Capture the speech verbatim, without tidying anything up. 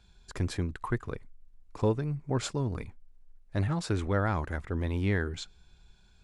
is consumed quickly, clothing more slowly, and houses wear out after many years.